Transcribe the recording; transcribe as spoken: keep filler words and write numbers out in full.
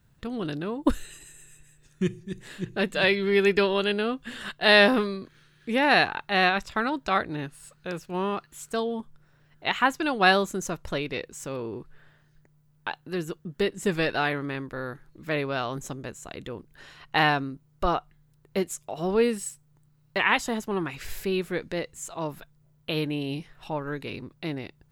don't want to know. I, I really don't want to know. Um, yeah, uh, Eternal Darkness is one. Still, it has been a while since I've played it, so I, there's bits of it that I remember very well, and some bits that I don't. Um, but it's always. It actually has one of my favorite bits of any horror game in it.